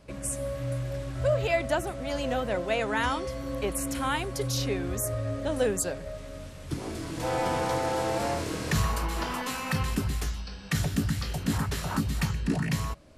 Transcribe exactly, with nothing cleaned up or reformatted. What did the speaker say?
Who here doesn't really know their way around? It's time to choose the loser.